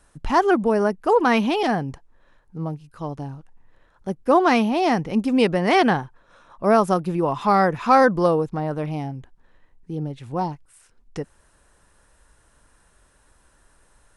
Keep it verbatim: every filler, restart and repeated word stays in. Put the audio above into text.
"Paddler boy, let go my hand," the monkey called out. "Let go my hand and give me a banana, or else I'll give you a hard, hard blow with my other hand." The image of wax did.